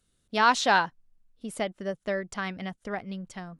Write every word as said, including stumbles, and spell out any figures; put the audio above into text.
"Yasha," he said for the third time in a threatening tone.